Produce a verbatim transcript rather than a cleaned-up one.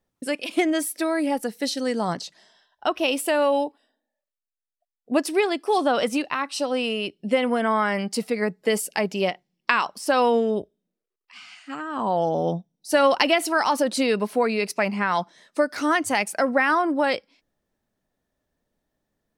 He's like, and the story has officially launched. Okay, so what's really cool, though, is you actually then went on to figure this idea out. So how? So I guess for also, too, before you explain how, for context around what